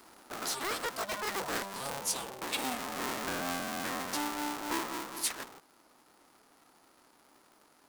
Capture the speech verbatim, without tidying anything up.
そういう食べ物は人参系。